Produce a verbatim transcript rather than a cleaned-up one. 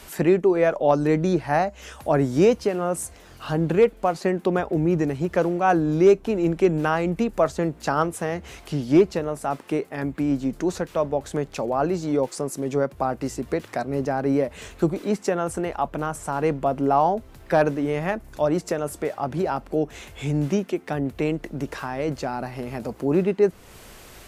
Free to air already है और ये चैनल्स हंड्रेड परसेंट तो मैं उम्मीद नहीं करूंगा, लेकिन इनके नाइंटी परसेंट चांस हैं कि ये चैनल्स आपके M P E ji to set top box में चौवालीस जी ऑक्शंस में जो है पार्टिसिपेट करने जा रही है, क्योंकि इस चैनल्स ने अपना सारे बदलाव कर दिए हैं और इस चैनल्स पे अभी आपको हिंदी के कंटेंट दिखाए जा रहे हैं। तो पूरी डिटेल